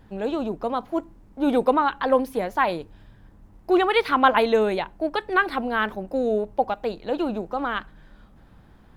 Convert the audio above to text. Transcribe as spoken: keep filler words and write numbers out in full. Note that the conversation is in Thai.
แล้วอยู่ๆก็มาพูดอยู่ๆก็มาอารมณ์เสียใส่กูยังไม่ได้ทำอะไรเลยอ่ะกูก็นั่งทำงานของกูปกติแล้วอยู่ๆก็มา